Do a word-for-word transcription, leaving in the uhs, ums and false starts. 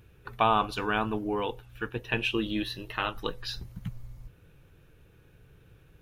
bombs around the world for potential use in conflicts.